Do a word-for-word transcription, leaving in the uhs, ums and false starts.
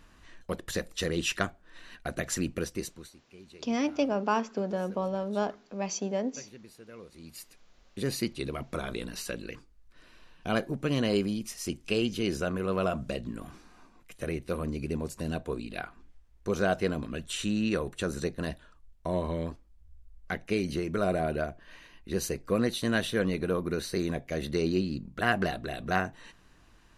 Od předvčerejška. A tak svý prsty spustí K J. Can I take a bus to the Boulevard residence? Takže by se dalo říct, že si ti dva právě nesedli. Ale úplně nejvíc si K J zamilovala Bednu, který toho nikdy moc nenapovídá. Pořád jenom mlčí a občas řekne oho. A K J byla ráda, že se konečně našel někdo, kdo se jí na každé její blá, blá, blá, blá